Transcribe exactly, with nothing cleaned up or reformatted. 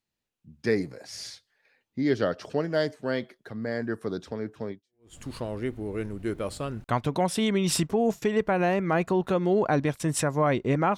Davis. He is our twenty-ninth ranked commander for the twenty twenty. Tout changer pour une ou deux personnes. Quant aux conseillers municipaux, Philippe Alain, Michael Comeau, Albertine Savoie et Marc